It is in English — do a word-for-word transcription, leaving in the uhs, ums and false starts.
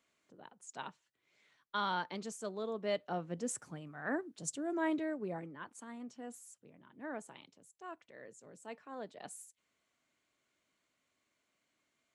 to that stuff. Uh, and just a little bit of a disclaimer, just a reminder, we are not scientists, we are not neuroscientists, doctors, or psychologists.